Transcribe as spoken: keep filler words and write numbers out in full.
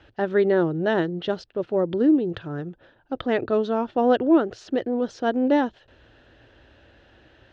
Every now and then, just before blooming time, a plant goes off all at once, smitten with sudden death.